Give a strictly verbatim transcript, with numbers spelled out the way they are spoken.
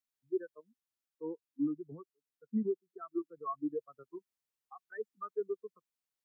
भी रहता हूँ, तो मुझे बहुत तकलीफ होती है कि आप लोग का जवाब नहीं दे पाता। तो आप प्राइस की बात करें दोस्तों,